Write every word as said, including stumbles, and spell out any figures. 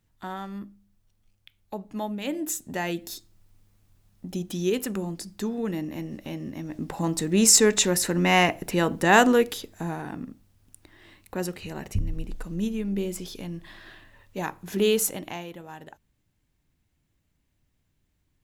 Um, op het moment dat ik die diëten begon te doen en, en, en, en begon te researchen, was voor mij het heel duidelijk. Um, ik was ook heel hard in de medical medium bezig. En ja, vlees en eieren waren de